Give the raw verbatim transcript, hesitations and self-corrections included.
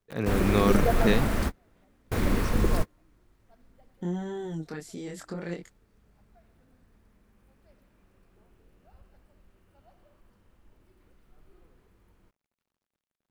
en el norte. Mm, pues sí, es correcto.